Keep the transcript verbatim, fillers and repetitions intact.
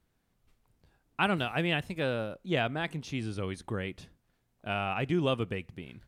I don't know. I mean, I think, uh, yeah, mac and cheese is always great. Uh, I do love a baked bean.